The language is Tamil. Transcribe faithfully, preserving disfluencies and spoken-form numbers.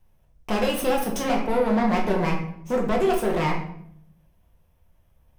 கடைசியா சுற்றுலா போவோமா மாட்டோமா? ஒரு பதில சொல்ற.